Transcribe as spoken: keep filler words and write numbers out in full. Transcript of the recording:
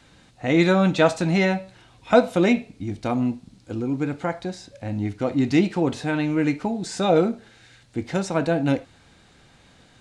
How you doing? Justin here. Hopefully you've done a little bit of practice and you've got your D chord sounding really cool. So because I don't know